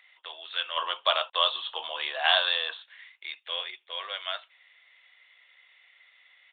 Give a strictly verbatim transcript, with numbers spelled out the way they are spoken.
autobús enorme para todas sus comodidades y todo, y todo lo demás.